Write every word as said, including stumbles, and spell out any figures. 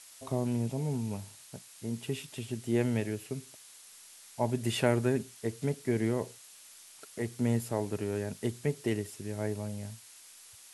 kalmıyor, tamam mı? Yani çeşit çeşit yem veriyorsun. Abi dışarıda ekmek görüyor. Ekmeğe saldırıyor yani. Ekmek delisi bir hayvan ya.